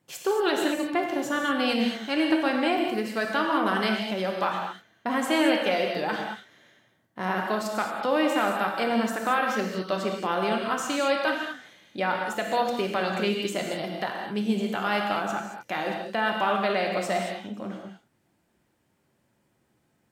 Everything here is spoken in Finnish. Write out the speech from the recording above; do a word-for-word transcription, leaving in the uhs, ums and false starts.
Stuhlissa, niin kuin Petra sanoi, niin elintapojen merkitys voi tavallaan ehkä jopa vähän selkeytyä, ää, koska toisaalta elämästä karsiutuu tosi paljon asioita ja sitä pohtii paljon kriittisemmin, että mihin sitä aikaansa käyttää, palveleeko se niin kuin